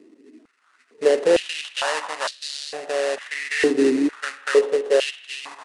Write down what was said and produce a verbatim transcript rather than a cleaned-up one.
Methods and styles of applying the symbol vary from person to